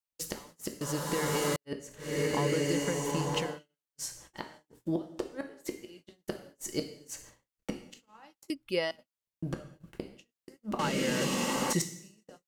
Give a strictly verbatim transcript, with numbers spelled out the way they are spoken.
as if there is all the different features. And what the real estate agent does is they try to get the interested buyer to see the